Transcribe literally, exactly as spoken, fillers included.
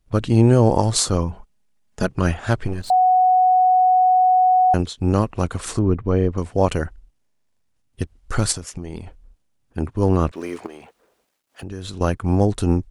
But you know also that my happiness is not like a fluid wave of water. It presseth me, and will not leave me, and is like molten